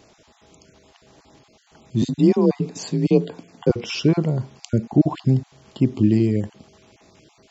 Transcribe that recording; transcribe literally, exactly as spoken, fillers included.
Сделай свет торшера на кухне теплее.